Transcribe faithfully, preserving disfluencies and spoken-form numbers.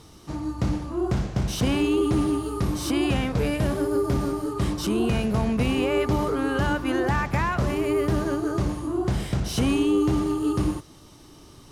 She, she ain't real. She ain't gonna be able to love you like I will. She